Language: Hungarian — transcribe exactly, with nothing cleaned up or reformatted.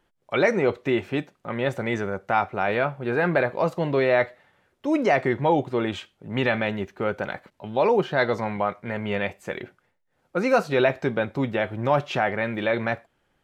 A legnagyobb tévhit, ami ezt a nézetet táplálja, hogy az emberek azt gondolják, tudják ők maguktól is, hogy mire mennyit költenek. A valóság azonban nem ilyen egyszerű. Az igaz, hogy a legtöbben tudják, hogy nagyságrendileg meg